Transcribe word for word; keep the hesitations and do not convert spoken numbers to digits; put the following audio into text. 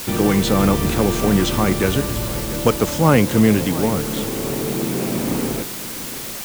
goings on out in California's high desert, but the flying community was.